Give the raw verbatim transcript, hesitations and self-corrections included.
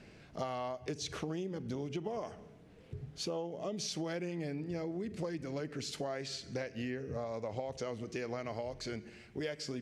uh, it's Kareem Abdul-Jabbar. So I'm sweating, and you know, we played the Lakers twice that year, uh, the Hawks. I was with the Atlanta Hawks, and we actually